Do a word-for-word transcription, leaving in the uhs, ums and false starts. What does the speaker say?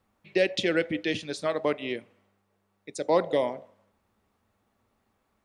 dead to your reputation. It's not about you. It's about God.